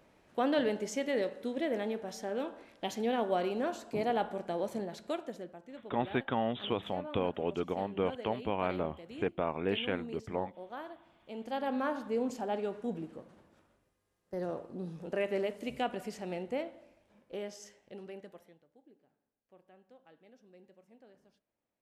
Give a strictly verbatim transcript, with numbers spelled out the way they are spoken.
cuando el veintisiete de octubre del año pasado, la señora Guarinos, que era la portavoz en las Cortes del Partido Popular... Conséquence, soixante ordres de grandeur temporelle séparent l'échelle de Planck. Entrara más de un salario público. Pero Red Eléctrica, precisamente, es en un veinte por ciento pública. Por tanto, al menos un veinte por ciento de estos...